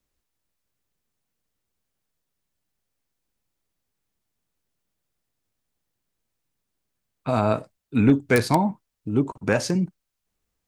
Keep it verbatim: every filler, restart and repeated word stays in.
Uh, Luc Besson, Luc Besson.